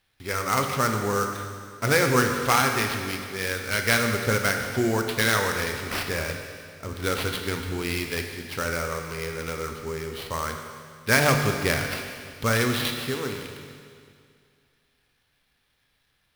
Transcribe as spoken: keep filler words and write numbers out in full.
Again, I was trying to work, I think I was working five days a week then, and I got them to cut it back to four ten-hour days instead. Because I was such a good employee, they could try that on me, and another employee, it was fine. That helped with gas, but it was just killing me.